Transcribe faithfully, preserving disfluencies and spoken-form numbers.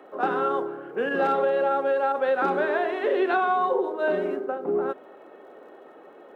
La vera, vera, vera, vera, vera,